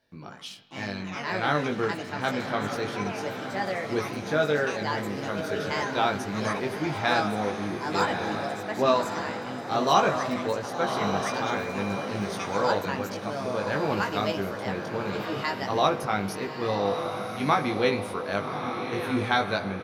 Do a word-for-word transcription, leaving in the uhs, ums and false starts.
Much, and and and I remember having having conversations with conversations each other with each other and and God, having you know, if we conversations with had God and more, saying, you know, "If we had well, more, we would a give lot of people, more." especially in this Well, time, a lot of are like, people, especially in this "Oh, time, in in this a lot of world and times what's it co what will everyone's not be gone waiting through in forever, twenty twenty, but if you have a that lot of mentality. times it will you might be waiting forever if you have that